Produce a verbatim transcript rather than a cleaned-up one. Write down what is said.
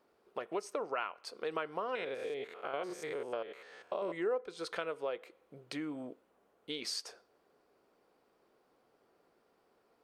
Like, what's the route? In my mind, I was thinking like, oh, Europe is just kind of like due east.